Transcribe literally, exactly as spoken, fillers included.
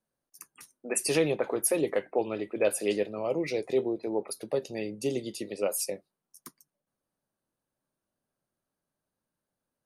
Достижение такой цели, как полная ликвидация ядерного оружия, требует его поступательной делегитимизации.